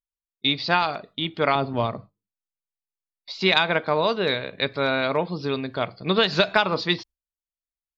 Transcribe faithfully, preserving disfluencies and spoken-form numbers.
И вся и пиратвар. Все агроколоды это рофл зеленые карты. Ну то есть за, карта светится